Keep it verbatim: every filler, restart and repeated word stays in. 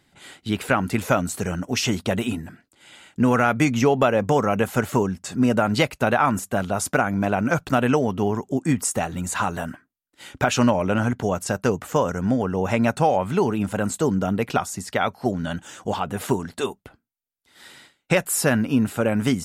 Gick fram till fönstren och kikade in. Några byggjobbare borrade för fullt medan jäktade anställda sprang mellan öppnade lådor och utställningshallen. Personalen höll på att sätta upp föremål och hänga tavlor inför den stundande klassiska auktionen och hade fullt upp. Hetsen inför en vis